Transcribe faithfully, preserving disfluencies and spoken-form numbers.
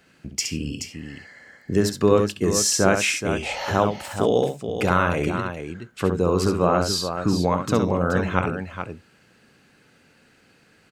T. This book is such a helpful guide for those of us who want to learn how to